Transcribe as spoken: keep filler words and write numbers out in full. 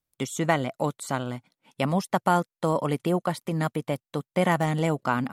syvälle otsalle ja musta palttoo oli tiukasti napitettu terävään leukaan